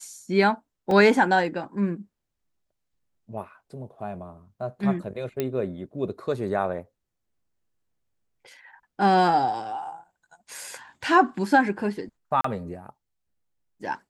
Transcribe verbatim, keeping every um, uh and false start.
行，我也想到一个，嗯哇，这么快吗？那他嗯，肯定是一个已故的科学家呗。呃，他不算是科学发明家。家，